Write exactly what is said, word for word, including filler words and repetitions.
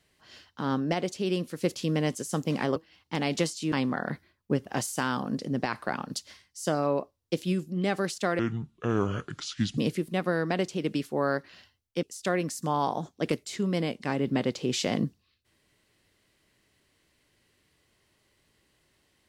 Um, meditating for fifteen minutes is something I look, and I just use a timer with a sound in the background. So if you've never started, uh, excuse me, if you've never meditated before, it's starting small, like a two minute guided meditation.